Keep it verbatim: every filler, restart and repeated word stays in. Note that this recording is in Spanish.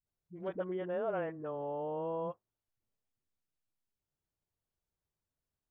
cincuenta millones de dólares, no.